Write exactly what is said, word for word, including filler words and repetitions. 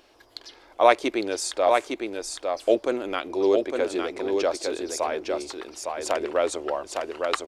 I like keeping this stuff. I like keeping this stuff open and not glue it because they can adjust it inside the reservoir. Inside the reservoir.